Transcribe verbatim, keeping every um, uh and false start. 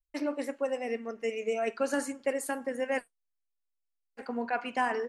es lo que se puede ver en Montevideo. Hay cosas interesantes de ver como capital,